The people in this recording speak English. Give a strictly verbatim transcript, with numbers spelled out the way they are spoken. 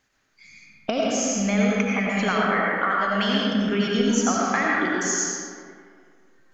Eggs, milk, and flour are the main ingredients of pancakes.